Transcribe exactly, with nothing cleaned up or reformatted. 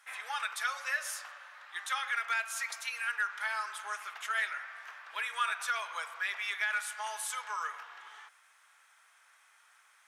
If you want to tow this, you're talking about sixteen hundred pounds worth of trailer. What do you want to tow it with? Maybe you got a small Subaru.